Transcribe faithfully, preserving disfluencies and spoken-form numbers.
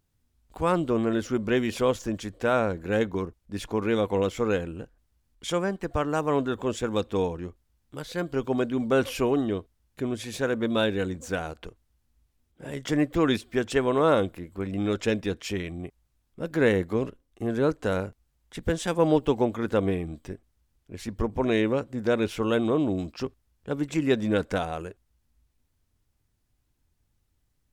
Quando nelle sue brevi soste in città Gregor discorreva con la sorella, sovente parlavano del conservatorio, ma sempre come di un bel sogno che non si sarebbe mai realizzato. Ai genitori spiacevano anche quegli innocenti accenni, ma Gregor in realtà ci pensava molto concretamente e si proponeva di dare solenne annuncio la vigilia di Natale.